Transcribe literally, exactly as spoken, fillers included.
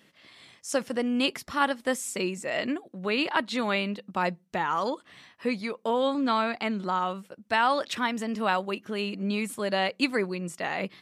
So for the next part of this season, we are joined by Belle, who you all know and love. Belle chimes into our weekly newsletter every Wednesday